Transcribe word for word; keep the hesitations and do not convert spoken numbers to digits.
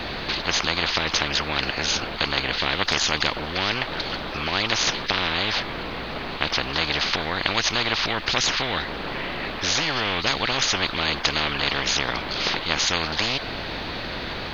That's negative five times one is a negative five. Okay, so I've got one minus five. That's a negative four. And what's negative four plus four? Zero. That would also make my denominator zero. Yeah, so the